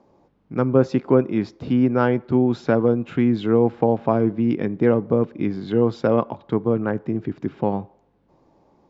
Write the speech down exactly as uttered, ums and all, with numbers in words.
Number sequence is T nine two seven three zero four five V and date of birth is zero seven October nineteen fifty four